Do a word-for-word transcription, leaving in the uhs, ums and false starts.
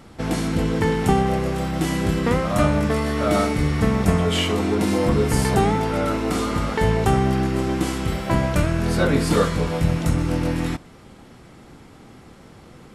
Semicircle.